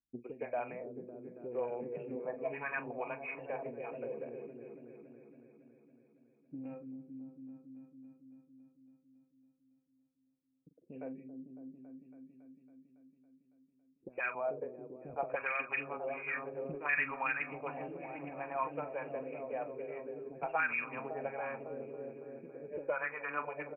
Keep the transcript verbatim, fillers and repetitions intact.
उससे डालें, तो मैं तभी मैंने आपको बोला कि स्टार्टिंग में आप लगाइए। अच्छा जी। क्या बात है! आपका जवाब बिल्कुल सही है। मैंने घुमाने की कोशिश की लेकिन मैंने ऑप्शंस ऐसे दिए कि आपके लिए आसान ही हो गया मुझे लग रहा है। इस तरह की जगह मुझे